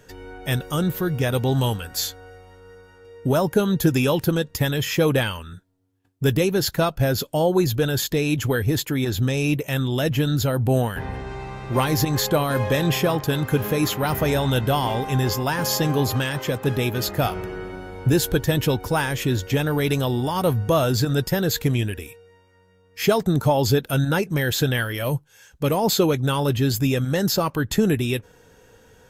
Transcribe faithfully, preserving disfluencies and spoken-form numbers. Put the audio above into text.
and unforgettable moments. Welcome to the ultimate tennis showdown. The Davis Cup has always been a stage where history is made and legends are born. Rising star Ben Shelton could face Rafael Nadal in his last singles match at the Davis Cup. This potential clash is generating a lot of buzz in the tennis community. Shelton calls it a nightmare scenario, but also acknowledges the immense opportunity it